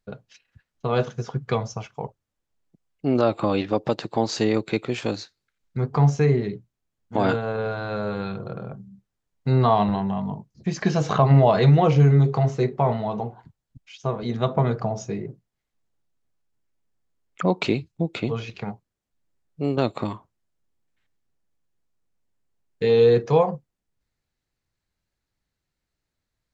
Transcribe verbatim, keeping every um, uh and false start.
Ça va être des trucs comme ça, je crois. D'accord, il va pas te conseiller ou quelque chose. Me conseiller. Ouais. Euh, Non, non, non, non. Puisque ça sera moi. Et moi, je ne me conseille pas, moi. Donc, ça, va- il ne va pas me conseiller, Ok, ok. logiquement. D'accord. Et toi?